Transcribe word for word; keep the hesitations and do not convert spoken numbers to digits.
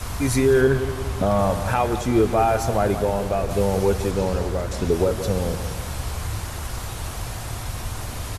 easier. Um, how would you advise somebody going about doing what you're doing in regards to the webtoon?